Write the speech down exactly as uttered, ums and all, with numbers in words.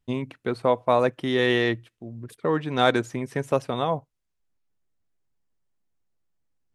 Sim, que o pessoal fala que é, tipo, extraordinário, assim, sensacional.